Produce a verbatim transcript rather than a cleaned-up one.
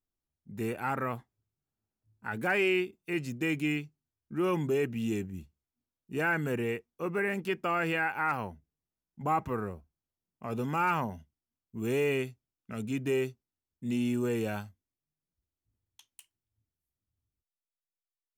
dị arọ. A gaghị ejide gị ruo mgbe ebighị ebi. Ya mere, obere nkịta ọhịa ahụ gbapụrụ, ọdụm ahụ wee nọgide n'iwe ya.